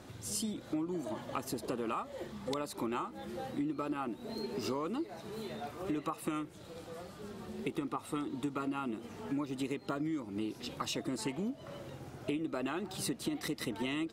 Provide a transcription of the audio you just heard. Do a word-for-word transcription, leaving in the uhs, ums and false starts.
Si on l'ouvre à ce stade-là, voilà ce qu'on a. Une banane jaune. Le parfum est un parfum de banane, moi je dirais pas mûr, mais à chacun ses goûts. Et une banane qui se tient très très bien.